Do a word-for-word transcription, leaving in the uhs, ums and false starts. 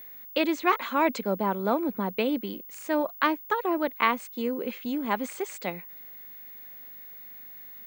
It is rat hard to go about alone with my baby, so I thought I would ask you if you have a sister.